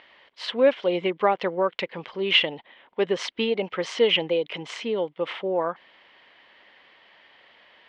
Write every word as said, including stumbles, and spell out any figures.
Swiftly they brought their work to completion with the speed and precision they had concealed before.